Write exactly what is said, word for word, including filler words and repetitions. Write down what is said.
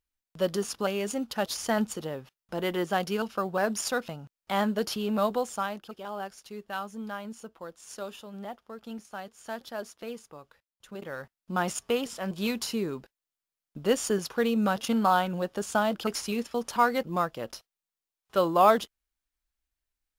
The display isn't touch-sensitive, but it is ideal for web surfing, and the T-Mobile Sidekick L X two thousand nine supports social networking sites such as Facebook, Twitter, MySpace and YouTube. This is pretty much in line with the Sidekick's youthful target market. The large